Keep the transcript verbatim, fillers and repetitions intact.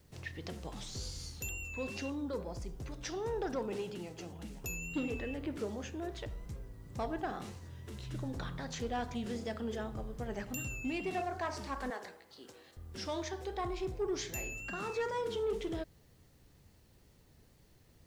To be the boss. প্রচন্ড বসি, প্রচন্ড ডমিনেটিং একজন মহিলা। এটা নাকি প্রমোশন হয়েছে? হবে না। কিরকম কাটা ছেঁড়া ক্লিভেজ দেখানো জামা কাপড় পরা দেখো না। মেয়েদের আবার কাজ থাকা না থাকে কি, সংসার তো টানে সেই পুরুষরাই, কাজ আদায়ের জন্য একটু